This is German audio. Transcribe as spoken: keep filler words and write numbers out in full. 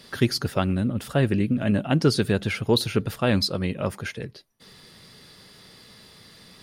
Kriegsgefangenen und Freiwilligen eine antisowjetische russische Befreiungsarmee aufgestellt.